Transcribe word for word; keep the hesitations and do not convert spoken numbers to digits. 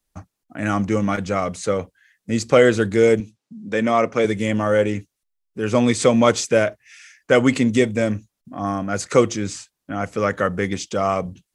and I'm doing my job. So these players are good. They know how to play the game already. There's only so much that that we can give them um, as coaches. And I feel like our biggest job